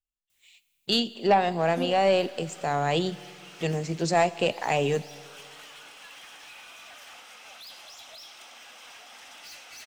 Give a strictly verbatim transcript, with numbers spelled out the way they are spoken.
Y la mejor amiga de él estaba ahí. Yo no sé si tú sabes que a ellos